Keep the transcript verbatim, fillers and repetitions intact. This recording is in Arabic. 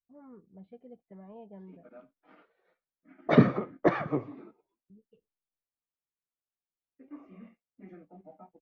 هم مشاكل اجتماعية جامدة.